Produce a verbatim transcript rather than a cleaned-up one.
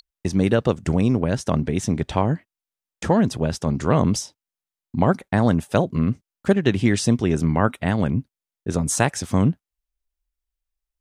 is made up of Dwayne West on bass and guitar, Torrance West on drums, Mark Allen Felton, credited here simply as Mark Allen, is on saxophone,